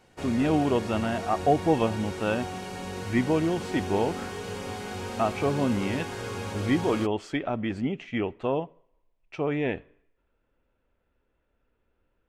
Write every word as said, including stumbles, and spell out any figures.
tu neurodzené a opovrhnuté, vyvolil si Boh a čo ho nie, vyvolil si, aby zničil to, čo je.